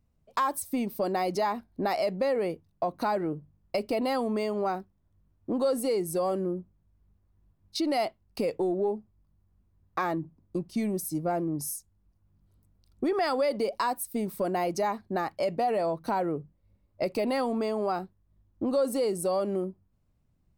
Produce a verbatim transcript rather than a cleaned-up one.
art film for Naija na Ebere Okaru, Ekene Umenwa, Ngozi Ezeonu, Chineke Owo, and Nkiru Silvanus. Women wey dey act film for Naija na Ebere Okaru, Ekene Umenwa, Ngozi Ezeonu,